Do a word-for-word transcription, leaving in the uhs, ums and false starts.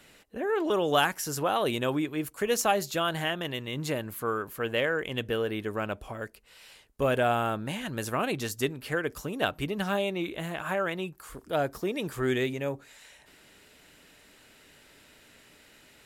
they're a little lax as well. You know, we, we've criticized John Hammond and InGen for, for their inability to run a park. But, uh, man, Masrani just didn't care to clean up. He didn't hire any, hire any uh, cleaning crew to, you know,